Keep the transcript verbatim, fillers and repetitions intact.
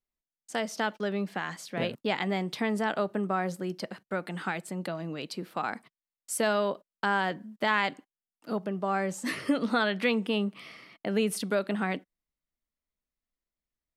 So I stopped living fast, right? Yeah. yeah. And then turns out open bars lead to broken hearts and going way too far. So uh, that open bars, a lot of drinking, it leads to broken heart.